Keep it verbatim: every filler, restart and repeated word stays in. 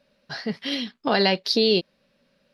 Olha, aqui.